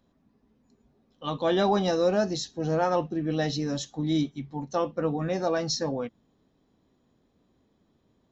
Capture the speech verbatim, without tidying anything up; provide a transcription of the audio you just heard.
La colla guanyadora disposarà del privilegi d'escollir i portar el pregoner de l'any següent.